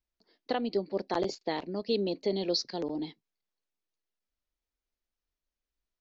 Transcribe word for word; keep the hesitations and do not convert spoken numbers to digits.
tramite un portale esterno che immette nello scalone.